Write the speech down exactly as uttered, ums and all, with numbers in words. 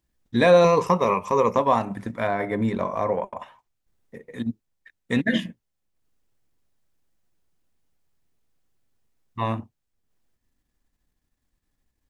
لا لا لا، الخضرة الخضرة طبعا بتبقى جميلة وأروع. ال- النشف. اه.